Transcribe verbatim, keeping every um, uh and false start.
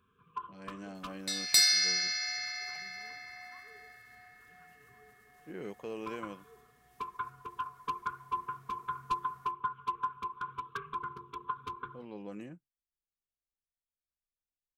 Aynen aynen o şekilde. Yok o kadar da diyemedim. Allah Allah niye?